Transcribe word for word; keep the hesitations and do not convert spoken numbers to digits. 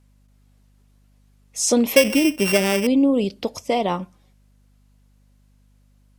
Ṣṣenf-agi n tezrawin ur yeṭṭuqqet ara.